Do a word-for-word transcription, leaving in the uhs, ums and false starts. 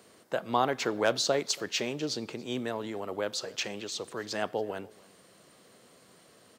that monitor websites for changes and can email you when a website changes. So for example, when